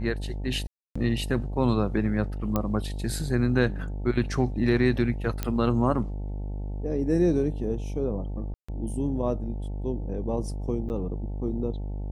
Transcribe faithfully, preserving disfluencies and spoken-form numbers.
gerçekleşti. E, işte bu konuda benim yatırımlarım açıkçası. Senin de böyle çok ileriye dönük yatırımların var mı? Ya ileriye dönük ya şöyle var. Bak, uzun vadeli tuttuğum e, bazı coinler var. Bu coinler